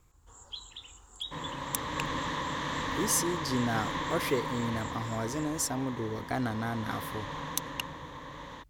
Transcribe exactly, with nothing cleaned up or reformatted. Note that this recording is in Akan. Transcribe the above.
E C G na ɔhwɛ enyinam ahoɔdzen nsɛm do wɔ Ghana n'ananfo.